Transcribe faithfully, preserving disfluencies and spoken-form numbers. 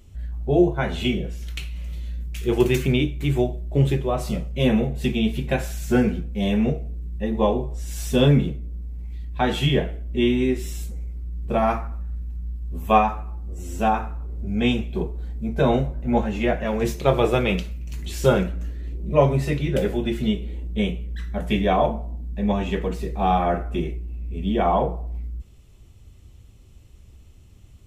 ou ragias. Eu vou definir e vou conceituar assim, ó. Hemo significa sangue. Hemo é igual sangue. Ragia, extravasamento. Então, hemorragia é um extravasamento de sangue. Logo em seguida, eu vou definir em arterial. A hemorragia pode ser arterial.